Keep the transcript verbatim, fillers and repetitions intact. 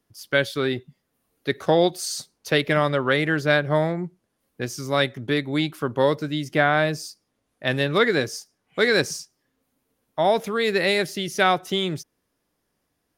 especially the Colts taking on the Raiders at home. This is like a big week for both of these guys. And then look at this. Look at this. All three of the A F C South teams